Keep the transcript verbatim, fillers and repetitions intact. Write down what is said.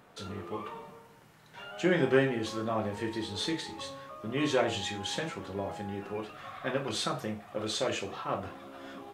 a new book. During the boom years of the nineteen fifties and sixties, the news agency was central to life in Newport, and it was something of a social hub.